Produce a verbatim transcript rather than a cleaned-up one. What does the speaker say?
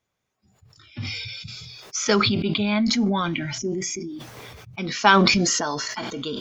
So he began to wander through the city, and found himself at the gate.